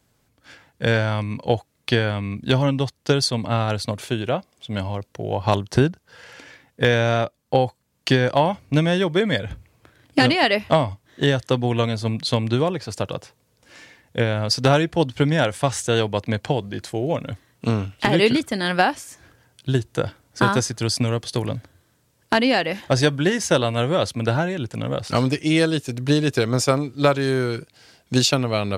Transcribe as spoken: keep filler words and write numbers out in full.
Um, och um, jag har en dotter som är snart fyra, som jag har på halvtid. Uh, och uh, ja, nej, men jag jobbar ju mer. Ja, det gör du. Ja, i ett av bolagen som, som du, Alex, har startat. Uh, så det här är ju poddpremiär fast jag har jobbat med podd i två år nu. Mm. Är, är du kul. Lite nervös? Lite, så ja. Att jag sitter och snurrar på stolen. Ja, det gör du. Alltså jag blir sällan nervös, men det här är lite nervöst. Ja, men det är lite, det blir lite det. Men sen lär det ju, vi känner varandra